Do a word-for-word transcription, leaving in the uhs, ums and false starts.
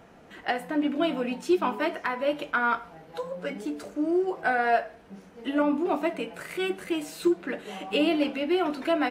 Euh, c'est un biberon évolutif en fait avec un tout petit trou. Euh, L'embout en fait est très très souple et les bébés en tout cas